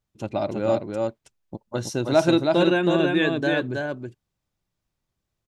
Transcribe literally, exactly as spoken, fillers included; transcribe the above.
بتاعت العربيات. بس في الاخر اضطر يعني انه يبيع الذهب